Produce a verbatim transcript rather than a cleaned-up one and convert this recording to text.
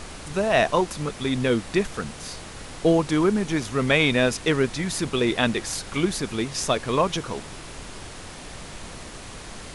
there ultimately no difference? Or do images remain as irreducibly and exclusively psychological?